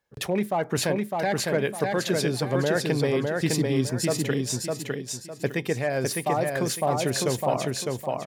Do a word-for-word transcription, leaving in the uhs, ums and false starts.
twenty-five percent tax credit for purchases of American-made P C Bs and substrates. I think it has five co-sponsors so far.